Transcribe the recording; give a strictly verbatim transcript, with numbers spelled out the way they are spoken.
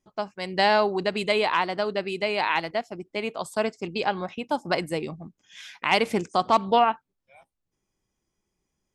من ده، وده بيضيق على ده وده بيضيق على ده، فبالتالي اتأثرت في البيئة المحيطة فبقت زيهم. عارف التطبع؟